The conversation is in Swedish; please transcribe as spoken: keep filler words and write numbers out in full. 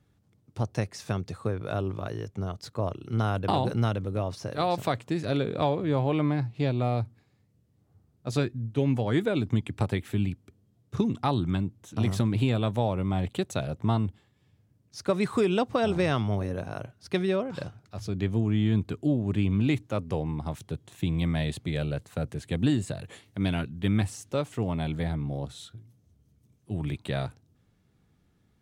Patex femtiosju elva i ett nötskal när det, ja. be, när det begav sig. Ja, liksom. faktiskt. Eller, ja, jag håller med. Hela... Alltså, de var ju väldigt mycket Patek Philippe. Punkt. Allmänt. Uh-huh. Liksom hela varumärket. Så här, att man... Ska vi skylla på L V M H i det här? Ska vi göra det? Alltså det vore ju inte orimligt att de haft ett finger med i spelet för att det ska bli så här. Jag menar, det mesta från L V M Hs olika